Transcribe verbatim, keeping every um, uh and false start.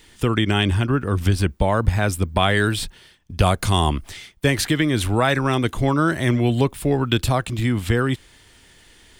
thirty-nine hundred or visit barb has the buyers dot com. Thanksgiving is right around the corner, and we'll look forward to talking to you very